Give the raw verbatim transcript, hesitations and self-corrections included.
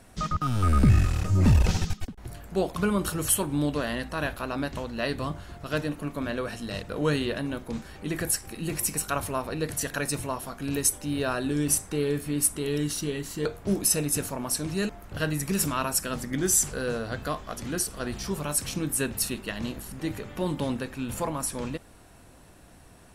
بون قبل ما ندخلوا في صلب الموضوع يعني الطريقه لا ميثود لعيبه غادي نقول لكم على واحد اللعبه، وهي انكم الا كت الا كنتي كتقرا في لافاك الا كنتي قريتي في لافاك ليستيا لو ستيف ستيش او ساليتي الفورماسيون ديال غادي تجلس مع راسك، غادي تجلس آه هكا غتجلس غادي تشوف راسك شنو تزاد فيك يعني في ديك بوندون داك الفورماسيون اللي